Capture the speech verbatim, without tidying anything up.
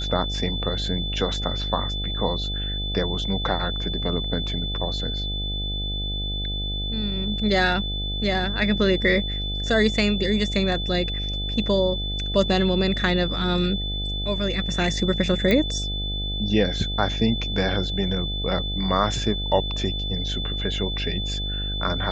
that same person just as fast because there was no character development in the process. Mm, yeah, yeah, I completely agree. So are you saying, are you just saying that like people, both men and women, kind of um overly emphasize superficial traits? Yes, I think there has been a, a massive uptick in superficial traits and